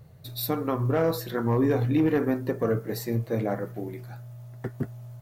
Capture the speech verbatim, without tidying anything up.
Son nombrados y removidos libremente por el Presidente de la República.